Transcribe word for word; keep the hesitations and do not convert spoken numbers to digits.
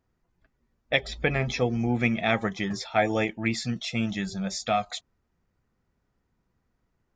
Exponential moving averages highlight recent changes in a stock's